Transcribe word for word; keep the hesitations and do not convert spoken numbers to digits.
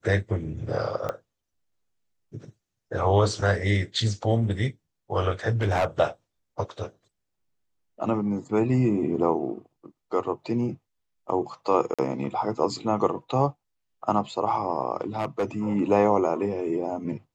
تاكل آه، هو اسمها ايه، تشيز بومب دي، ولا بتحب الهبة اكتر؟ انا بالنسبه لي لو جربتني او اخت... يعني الحاجات قصدي اللي انا جربتها، انا بصراحه الهبه دي لا يعلى عليها، هي من